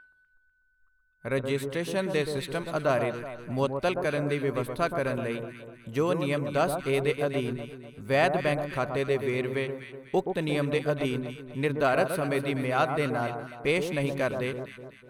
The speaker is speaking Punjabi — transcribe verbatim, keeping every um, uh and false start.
ਰਜਿਸਟ੍ਰੇਸ਼ਨ ਦੇ ਸਿਸਟਮ ਅਧਾਰਿਤ ਮੁਅੱਤਲ ਕਰਨ ਦੀ ਵਿਵਸਥਾ ਕਰਨ ਲਈ, ਜੋ ਨਿਯਮ ਦਸ ਏ ਦੇ ਅਧੀਨ ਵੈਧ ਬੈਂਕ ਖਾਤੇ ਦੇ ਵੇਰਵੇ ਉਕਤ ਨਿਯਮ ਦੇ ਅਧੀਨ ਨਿਰਧਾਰਤ ਸਮੇਂ ਦੀ ਮਿਆਦ ਦੇ ਨਾਲ ਪੇਸ਼ ਨਹੀਂ ਕਰਦੇ,